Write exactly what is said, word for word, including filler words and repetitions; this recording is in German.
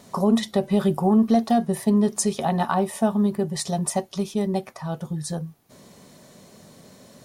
Grund der Perigonblätter befindet sich eine eiförmige bis lanzettliche Nektardrüse.